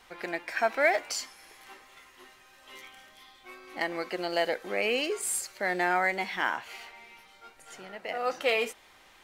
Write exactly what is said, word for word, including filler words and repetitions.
We're going to cover it and we're going to let it raise for an hour and a half. See you in a bit. Okay.